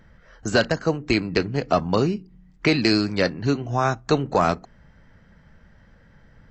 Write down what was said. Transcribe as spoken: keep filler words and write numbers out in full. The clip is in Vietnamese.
Giờ ta không tìm được nơi ở mới, cây lừ nhận hương hoa công quả